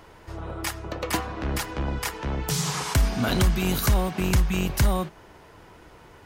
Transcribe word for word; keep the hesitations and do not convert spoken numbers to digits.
منو بی خوابی و بی تاب